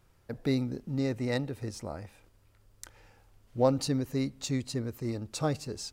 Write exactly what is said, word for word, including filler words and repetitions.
being near the end of his life. First Timothy, Second Timothy and Titus